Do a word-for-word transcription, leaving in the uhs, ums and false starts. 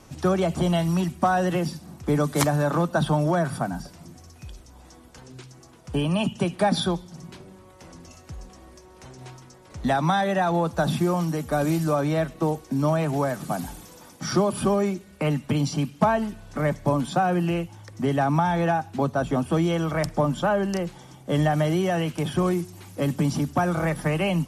Historias tienen mil padres, pero que las derrotas son huérfanas. En este caso, la magra votación de Cabildo Abierto no es huérfana. Yo soy el principal responsable de la magra votación. Soy el responsable en la medida de que soy el principal referente